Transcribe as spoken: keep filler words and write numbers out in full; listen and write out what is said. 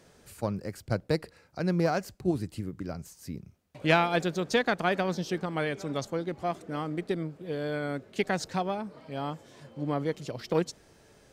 Von Expert Beck eine mehr als positive Bilanz ziehen. Ja, also so circa dreitausend Stück haben wir jetzt unter das voll gebracht, ja, mit dem äh, Kickers-Cover, ja, wo man wirklich auch stolz